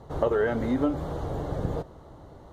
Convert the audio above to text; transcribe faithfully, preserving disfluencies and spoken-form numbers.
Other end even.